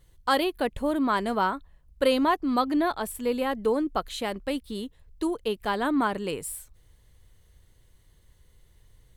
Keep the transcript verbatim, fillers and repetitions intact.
अरे कठोर मानवा, प्रेमात मग्न असलेल्या दोन पक्ष्यांपैकी तू एकाला मारलेस.